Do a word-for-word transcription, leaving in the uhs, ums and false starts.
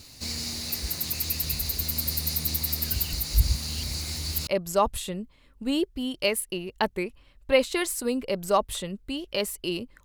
ਐਬਜ਼ੌਰਪਸ਼ਨ we P S A ਅਤੇ pressure swing ਐਬਜ਼ੌਰਪਸ਼ਨ P S A